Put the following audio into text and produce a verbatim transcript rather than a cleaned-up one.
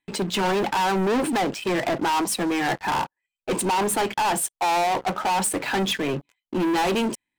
to join our movement here at Moms for America. It's moms like us all across the country uniting